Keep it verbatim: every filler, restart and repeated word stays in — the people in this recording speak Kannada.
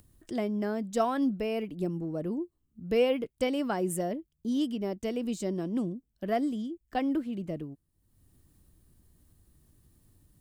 ಸ್ಕಾಟ್ಲೆಂಡ್‌ನ ಜಾನ್ ಬೇರ್ಡ್ ಎಂಬುವರು ಬೇರ್ಡ್ ಟೆಲಿವೈಸರ್ ಈಗಿನ ಟೆಲಿವಿಶನ್ ಅನ್ನು ರಲ್ಲಿ ಕಂಡುಹಿಡಿದರು.